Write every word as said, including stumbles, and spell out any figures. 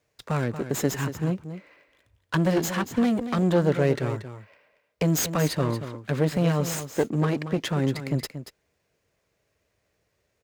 inspired that this is happening, and that it's happening under the radar, in spite of everything else that might be trying to continue.